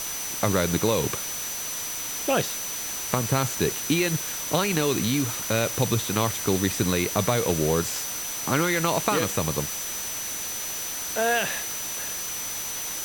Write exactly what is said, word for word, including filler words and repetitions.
around the globe. Nice. Fantastic. Ian, I know that you uh, published an article recently about awards. I know you're not a fan yeah. of some of them. Uh,